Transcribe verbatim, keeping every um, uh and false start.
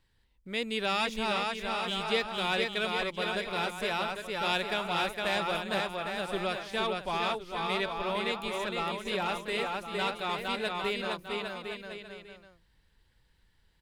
में निराश हा की जे कार्यक्रम प्रबंधक आसेआ कार्यक्रम आस्तै वर्णत सुरक्षा उपाऽ मेरे परौह्ने गी सलामती आस्तै नाकाफी लगदे न।